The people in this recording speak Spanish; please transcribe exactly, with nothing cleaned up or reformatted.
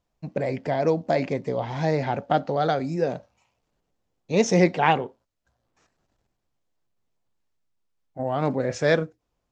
comprar el carro para el que te vas a dejar para toda la vida. Ese es el claro. O bueno, puede ser.